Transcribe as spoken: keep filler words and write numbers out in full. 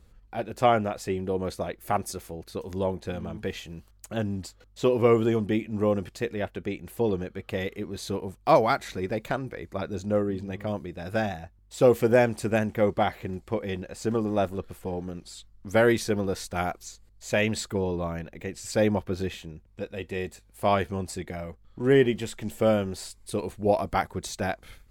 At the time, that seemed almost like fanciful, sort of long-term mm. ambition. And sort of over the unbeaten run, and particularly after beating Fulham, it became it was sort of, oh, actually, they can be. Like, there's no reason they can't be. They're there. So for them to then go back and put in a similar level of performance, very similar stats, same scoreline against the same opposition that they did five months ago, really just confirms sort of what a backward step